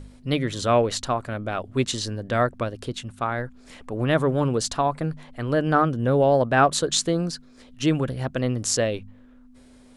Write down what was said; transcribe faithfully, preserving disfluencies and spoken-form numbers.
Niggers is always talking about witches in the dark by the kitchen fire, but whenever one was talking and letting on to know all about such things, Jim would happen in and say,